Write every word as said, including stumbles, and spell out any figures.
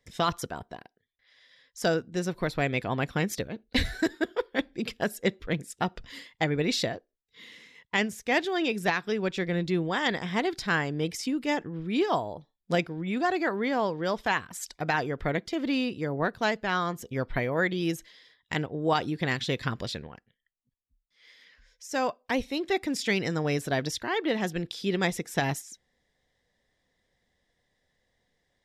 thoughts about that. So this is, of course, why I make all my clients do it, because it brings up everybody's shit. And scheduling exactly what you're going to do when ahead of time makes you get real. Like, you got to get real, real fast about your productivity, your work-life balance, your priorities, and what you can actually accomplish and when. So I think that constraint in the ways that I've described it has been key to my success